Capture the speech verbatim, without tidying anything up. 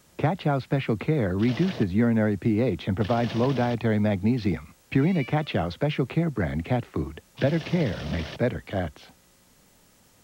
Cat-chow Special Care reduces urinary pH and provides low dietary magnesium. Purina Cat-chow Special Care brand cat food. Better care makes better cats.